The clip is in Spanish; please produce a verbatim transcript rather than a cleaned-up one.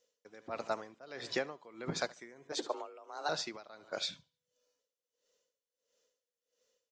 El bosque departamental es llano con leves accidentes como lomadas y barrancas.